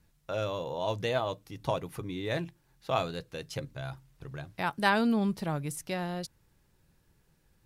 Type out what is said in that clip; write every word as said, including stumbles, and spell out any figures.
og av det at de tar opp for mye gjeld, så er jo dette et kjempeproblem. Ja, det er jo noen tragiske